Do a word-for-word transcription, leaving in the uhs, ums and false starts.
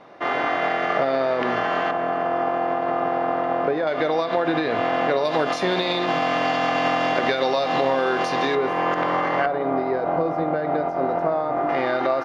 Um, but yeah, I've got a lot more to do. I've got a lot more tuning. I've got a lot more to do with adding the uh, closing magnets on the top, and also